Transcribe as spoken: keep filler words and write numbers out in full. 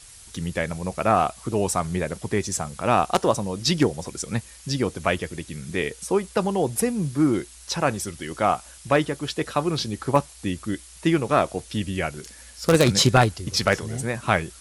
みたいなものから、不動産みたいな固定資産から、あとはその事業もそうですよね。事業って売却できるんで、そういったものを全部チャラにするというか、売却して株主に配っていくっていうのが、こう ピービーアール、ね。それがいちばいということですね。いちばいってことですね。はい。